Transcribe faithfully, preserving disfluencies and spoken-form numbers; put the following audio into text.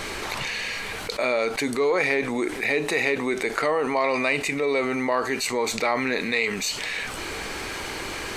uh, to go ahead with, head-to-head with the current model nineteen eleven market's most dominant names.